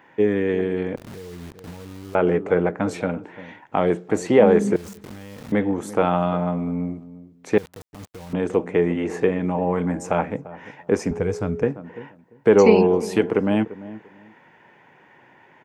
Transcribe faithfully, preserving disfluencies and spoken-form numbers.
eh, la letra de la canción. A veces, pues sí, a veces me gustan ciertas canciones, lo que dicen o el mensaje es interesante, pero Sí. siempre me